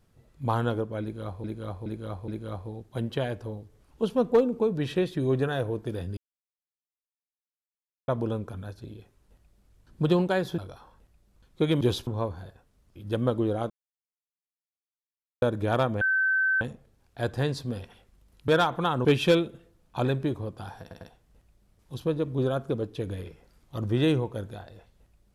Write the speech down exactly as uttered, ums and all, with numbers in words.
महानगर पालिका हो, लिका हो, लिका हो, लिका हो, पंचायत हो, उसमें कोई न कोई विशेष योजनाएं होती रहनी का बुलंद करना चाहिए। मुझे उनका ये लगा, क्योंकि मुझे अनुभव है, जब मैं गुजरात दो हज़ार ग्यारह में एथेंस में मेरा अपना स्पेशल ओलंपिक होता है, उसमें जब गुजरात के बच्चे गए और विजयी होकर के आए,